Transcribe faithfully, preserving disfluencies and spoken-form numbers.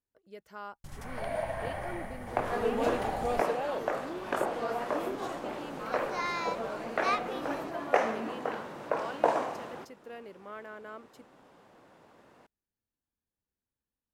यथा एकं बिन्दुः चलच्चित्रनिर्माणानां चित्